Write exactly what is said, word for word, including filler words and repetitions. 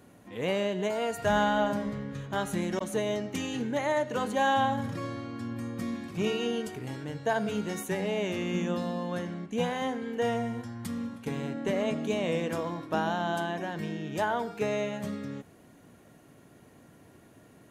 Él está a cero centímetros ya. Incrementa mi deseo, entiende que te quiero para mí, aunque